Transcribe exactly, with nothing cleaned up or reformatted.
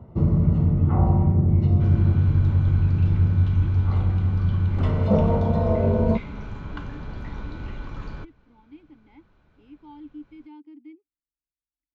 परौने कन्नै एह् कॉल कीते जा करदे न।